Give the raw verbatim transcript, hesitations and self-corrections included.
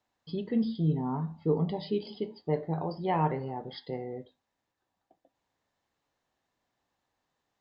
Teak in China für unterschiedliche Zwecke aus Jade hergestellt.